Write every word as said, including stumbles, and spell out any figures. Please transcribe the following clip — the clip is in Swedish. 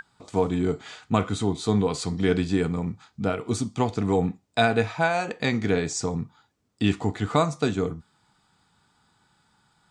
var det ju Marcus Olsson då som gled igenom där. Och så pratade vi om, är det här en grej som I F K Kristianstad gör?